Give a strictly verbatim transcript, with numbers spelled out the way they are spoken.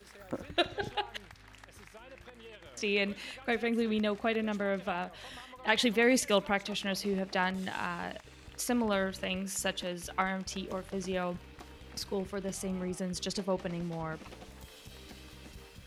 And quite frankly, we know quite a number of uh, actually very skilled practitioners who have done uh, similar things such as R M T or physio school for the same reasons, just of opening more